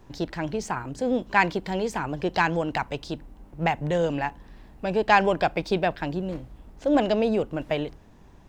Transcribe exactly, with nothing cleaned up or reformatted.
คิดครั้งที่สามซึ่งการคิดครั้งที่สามมันคือการวนกลับไปคิดแบบเดิมแล้วมันคือการวนกลับไปคิดแบบครั้งที่หนึ่งซึ่งมันก็ไม่หยุดมันไป